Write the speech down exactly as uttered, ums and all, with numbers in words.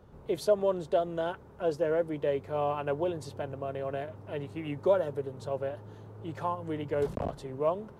If someone's done that as their everyday car and they're willing to spend the money on it, and you, you've got evidence of it, you can't really go far too wrong.